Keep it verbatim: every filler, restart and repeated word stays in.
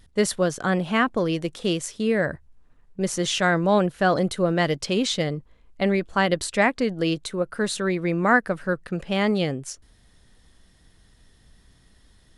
This was unhappily the case here. Missus Charmon fell into a meditation and replied abstractedly to a cursory remark of her companion's.